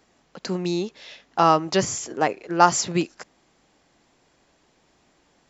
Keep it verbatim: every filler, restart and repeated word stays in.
to me um just like last week